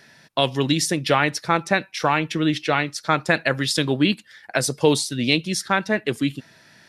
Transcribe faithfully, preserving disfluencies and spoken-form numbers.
of releasing Giants content, trying to release Giants content every single week, as opposed to the Yankees content. If we can